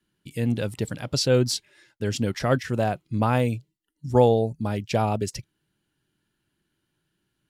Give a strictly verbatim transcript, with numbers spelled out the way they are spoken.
the end of different episodes. There's no charge for that. My role, my job is to